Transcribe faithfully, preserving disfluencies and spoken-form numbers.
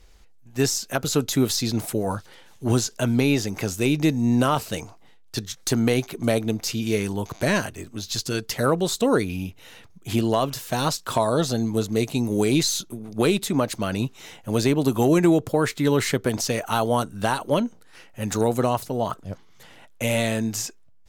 This episode two of season four was amazing because they did nothing to to make Magnum T E A look bad. It was just a terrible story. He, he loved fast cars and was making way, way too much money and was able to go into a Porsche dealership and say, I want that one, and drove it off the lot. Yep. And